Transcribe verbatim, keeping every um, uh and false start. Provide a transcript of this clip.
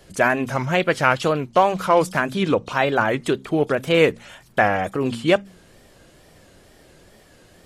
จันทำให้ประชาชนต้องเข้าสถานที่หลบภัยหลายจุดทั่วประเทศแต่กรุงเคียฟ